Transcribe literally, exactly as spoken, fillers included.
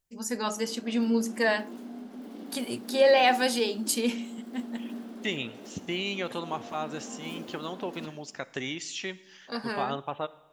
você gosta desse tipo de música que, que eleva a gente. Sim, sim, eu tô numa fase assim que eu não tô ouvindo música triste. No pa- Aham. ano passado